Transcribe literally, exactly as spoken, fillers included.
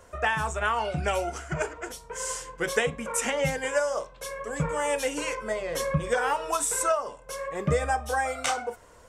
thousand, I don't know. But they be tearing it up. Three grand a hit, man. Nigga, I'm what's up. And then I bring number